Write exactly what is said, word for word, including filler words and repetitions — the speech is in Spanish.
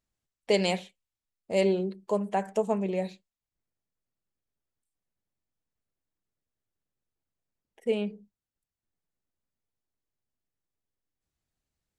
tener el contacto familiar. Sí.